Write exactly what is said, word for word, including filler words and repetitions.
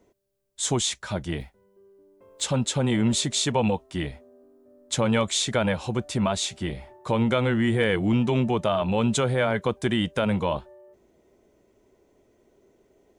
소식하기, 천천히 음식 씹어 먹기, 저녁 시간에 허브티 마시기, 건강을 위해 운동보다 먼저 해야 할 것들이 있다는 것.